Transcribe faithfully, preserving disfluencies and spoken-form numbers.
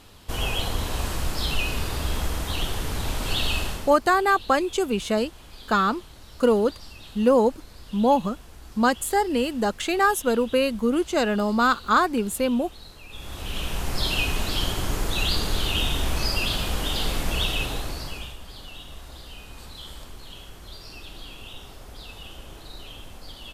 પોતાના પંચ વિષય, કામ, ક્રોધ, લોભ, મોહ, મત્સરને દક્ષિણા સ્વરૂપે ગુરુચરણોમાં આ દિવસે મૂક.